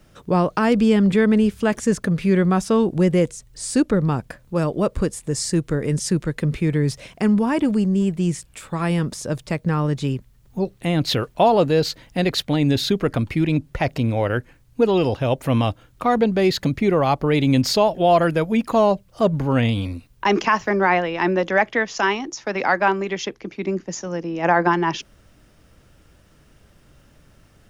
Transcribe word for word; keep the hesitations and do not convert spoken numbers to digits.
while I B M Germany flexes computer muscle with its SuperMuck. Well, what puts the super in supercomputers, and why do we need these triumphs of technology? We'll answer all of this and explain the supercomputing pecking order with a little help from a carbon-based computer operating in salt water that we call a brain. I'm Catherine Riley. I'm the Director of Science for the Argonne Leadership Computing Facility at Argonne National.